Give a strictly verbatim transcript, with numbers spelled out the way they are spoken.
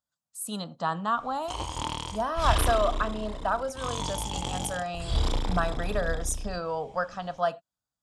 seen it done that way? Yeah, so, I mean, that was really just me answering my readers who were kind of like